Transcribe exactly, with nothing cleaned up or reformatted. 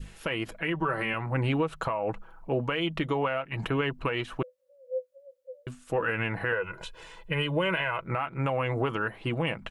faith, Abraham, when he was called, obeyed to go out into a place for an inheritance. And he went out not knowing whither he went.